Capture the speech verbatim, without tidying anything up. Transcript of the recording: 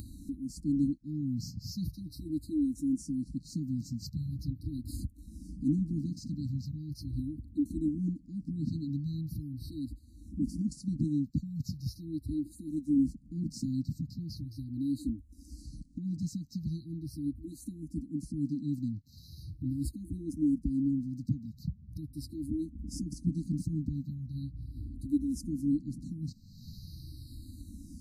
It was spending hours sifting through materials on site with shovels and spades and pikes. A number of excavators are also here, including one operating in the main farm shed, which looks to be bringing parts of the stereotype strategies outside for closer examination. All this activity on the site restarted on Friday evening, when the discovery was made by a member of the public. That discovery, subsequently confirmed by Gardaí, to be the discovery of part